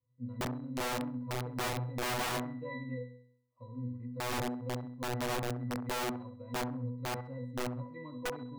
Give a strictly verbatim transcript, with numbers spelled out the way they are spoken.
ನನ್ನಿಂದ ಆಗಿದೆ. ಅವರು ಉಳಿತಾಯ ಸುರಕ್ಷಿತವಾಗಿ ಆ ಬ್ಯಾಂಕ್ ಹತ್ರ ವಿಚಾರಿಸಿ ಖಾತ್ರಿ ಮಾಡ್ಕೋಬೇಕು.